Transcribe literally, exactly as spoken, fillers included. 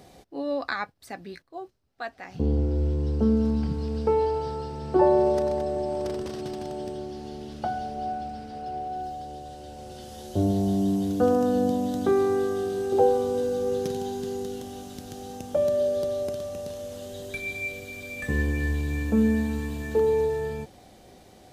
वो आप सभी को पता है।